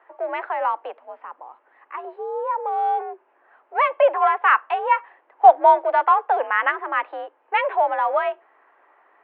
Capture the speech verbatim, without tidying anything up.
กูไม่เคยลองปิดโทรศัพท์หรอไอ้เหี้ยมึงแม่งปิดโทรศัพท์ไอ้เหี้ยหกโมงกูจะต้องตื่นมานั่งสมาธิแม่งโทรมาแล้วเว้ย